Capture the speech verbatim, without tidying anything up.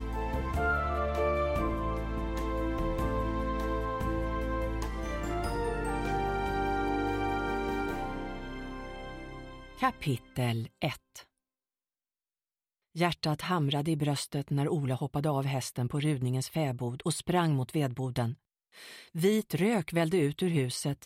Kapitel ett. Hjärtat hamrade i bröstet när Ola hoppade av hästen på Rudningens fäbod och sprang mot vedboden. Vit rök vällde ut ur huset